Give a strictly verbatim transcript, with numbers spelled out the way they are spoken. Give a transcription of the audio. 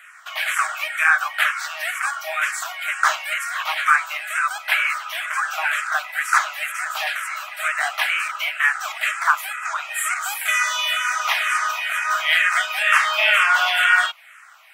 Consequences.